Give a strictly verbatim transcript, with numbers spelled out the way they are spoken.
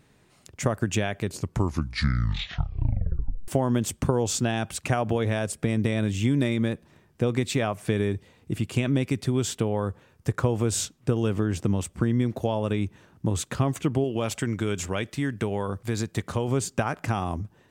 trucker jackets, the perfect jeans, performance, pearl snaps, cowboy hats, bandanas, you name it. They'll get you outfitted. If you can't make it to a store, Tecovas delivers the most premium quality, most comfortable Western goods right to your door. Visit tecovas dot com.